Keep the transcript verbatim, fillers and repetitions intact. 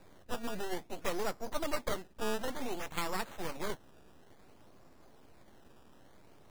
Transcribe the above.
ก็ดูดูกูเป็นว่ากูก็ไม่ได้เป็นกูไม่ได้อยู่ในภาวะเสื่อมเลย